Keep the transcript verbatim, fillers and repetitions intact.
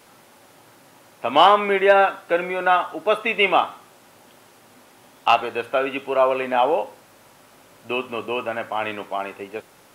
તમામ મીડિયા કર્મીઓના ઉપસ્થિતિમાં આપે દસ્તાવેજી પુરાવા લઈને આવો, દૂધનું દૂધ અને પાણીનું પાણી થઈ જશે.